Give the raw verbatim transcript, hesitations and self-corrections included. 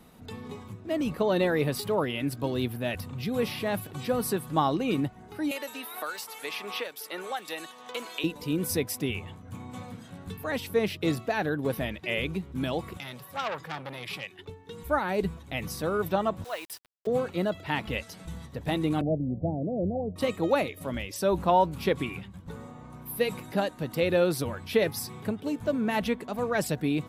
Many culinary historians believe that Jewish chef Joseph Malin created the first fish and chips in London in eighteen sixty. Fresh fish is battered with an egg, milk, and flour combination, fried and served on a plate or in a packet, depending on whether you dine in or take away from a so-called chippy. Thick-cut potatoes or chips complete the magic of a recipe